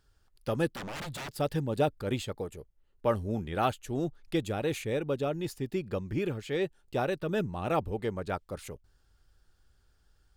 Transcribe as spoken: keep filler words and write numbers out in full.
તમે તમારી જાત સાથે મજાક કરી શકો છો, પણ હું નિરાશ છું કે જ્યારે શેરબજારની સ્થિતિ ગંભીર હશે ત્યારે તમે મારા ભોગે મજાક કરશો.